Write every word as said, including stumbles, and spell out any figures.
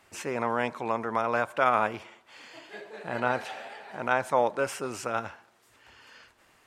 seeing a wrinkle under my left eye, and I and I thought, this is uh,